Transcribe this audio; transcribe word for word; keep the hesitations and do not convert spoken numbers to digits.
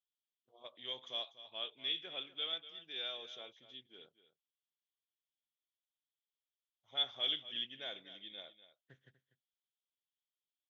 Ha yok ha ha neydi? Haluk Levent değildi ya, o şarkıcıydı. Heh, Haluk Bilginer, Bilginer.